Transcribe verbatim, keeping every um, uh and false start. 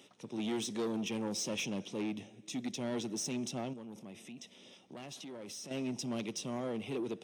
A couple of years ago in general session, I played two guitars at the same time, one with my feet. Last year, I sang into my guitar and hit it with a